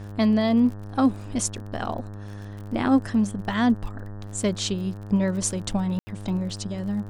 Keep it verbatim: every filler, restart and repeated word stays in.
And then, "Oh, Mister Bell, now comes the bad part," said she, nervously twining her fingers together.